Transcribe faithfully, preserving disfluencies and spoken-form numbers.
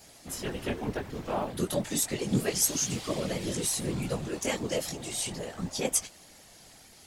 S'il y a des cas contacts ou pas. D'autant plus que les nouvelles souches du coronavirus venues d'Angleterre ou d'Afrique du Sud inquiètent.